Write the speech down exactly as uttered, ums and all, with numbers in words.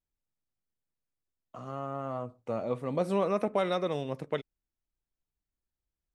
Ah, tá. Eu falei, mas não, não atrapalha nada, não. Não atrapalha.